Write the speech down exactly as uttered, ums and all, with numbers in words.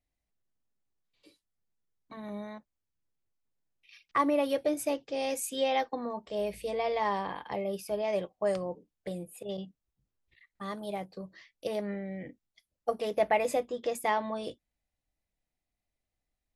Ah, ah, mira, yo pensé que sí era como que fiel a la, a la historia del juego. Pensé. Ah, mira tú. Em, ok, ¿te parece a ti que estaba muy...